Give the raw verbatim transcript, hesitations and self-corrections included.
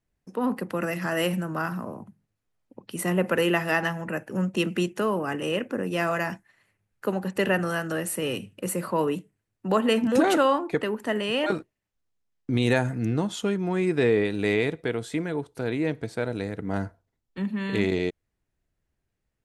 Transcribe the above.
Supongo que por dejadez nomás, o, o quizás le perdí las ganas un rat- un tiempito a leer, pero ya ahora como que estoy reanudando ese, ese hobby. ¿Vos lees Claro, mucho? que ¿Te gusta leer? mira, no soy muy de leer, pero sí me gustaría empezar a leer más. Ujú.